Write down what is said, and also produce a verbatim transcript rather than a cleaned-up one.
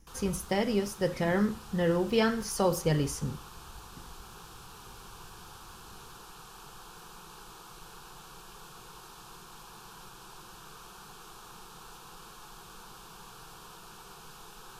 Instead use the term Nehruvian socialism.